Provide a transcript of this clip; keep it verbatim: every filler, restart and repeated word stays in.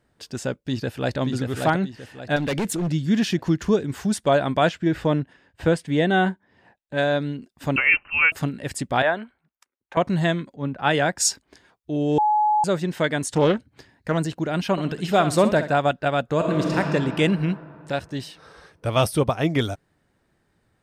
Deshalb bin ich da vielleicht auch ein bisschen befangen. Ähm, da geht es um die jüdische Kultur im Fußball am Beispiel von First Vienna, ähm, von, von F C Bayern, Tottenham und Ajax. Und das ist auf jeden Fall ganz toll. Kann man sich gut anschauen. Und ich war am Sonntag, da war, da war dort nämlich Tag der Legenden, dachte ich. Da warst du aber eingeladen.